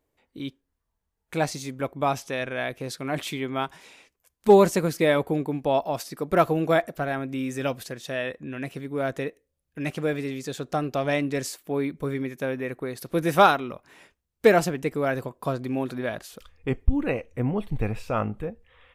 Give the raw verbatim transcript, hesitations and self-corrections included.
i classici blockbuster che escono al cinema, forse questo è comunque un po' ostico, però comunque parliamo di The Lobster, cioè non è che vi guardate, non è che voi avete visto soltanto Avengers, poi, poi vi mettete a vedere questo, potete farlo, però sapete che guardate qualcosa di molto diverso. Eppure è molto interessante